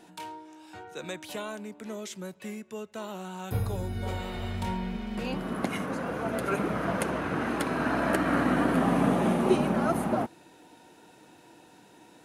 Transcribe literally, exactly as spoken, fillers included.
Δεν με πιάνει ύπνος με τίποτα ακόμα. Τι είναι αυτό?